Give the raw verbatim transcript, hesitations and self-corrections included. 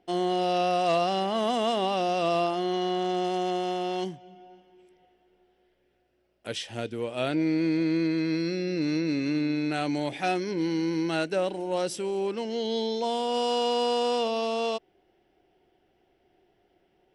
أشهد أن محمدًا رسول الله.